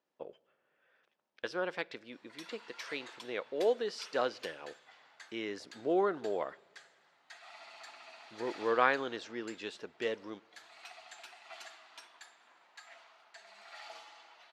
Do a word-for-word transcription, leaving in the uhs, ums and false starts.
As a matter of fact, if you if you take the train from there, all this does now is more and more. Rhode Island is really just a bedroom.